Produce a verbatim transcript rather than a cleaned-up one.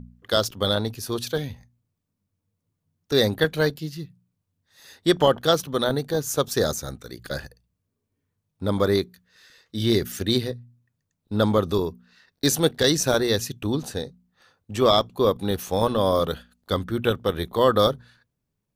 Podcast بنانے کی سوچ رہے ہیں تو اینکر ٹرائی کیجیے۔ یہ پوڈ کاسٹ بنانے کا سب سے آسان طریقہ ہے۔ نمبر ایک، یہ فری ہے۔ نمبر دو، اس میں کئی سارے ایسی ٹولز ہیں جو آپ کو اپنے فون اور کمپیوٹر پر ریکارڈ اور